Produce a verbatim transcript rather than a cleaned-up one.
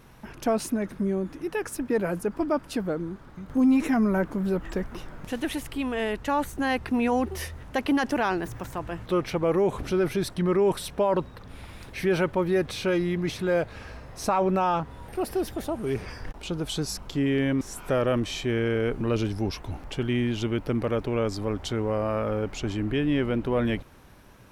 Czosnek, miód i tak sobie radzę po babciowemu. Unikam leków z apteki. Przede wszystkim czosnek, miód, takie naturalne sposoby. To trzeba ruch, przede wszystkim ruch, sport, świeże powietrze i myślę sauna. Proste sposoby. Przede wszystkim staram się leżeć w łóżku, czyli żeby temperatura zwalczyła przeziębienie, ewentualnie